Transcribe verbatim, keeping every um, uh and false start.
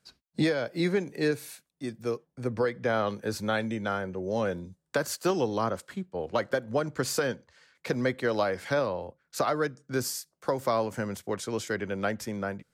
Yeah, even if it, the the breakdown is ninety-nine to one, that's still a lot of people. Like that one percent can make your life hell. So I read this profile of him in Sports Illustrated in nineteen ninety.